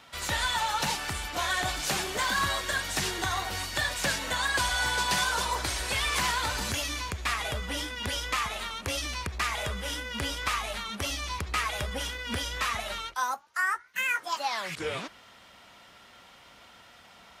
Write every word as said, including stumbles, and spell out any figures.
Up, up, up, down, down.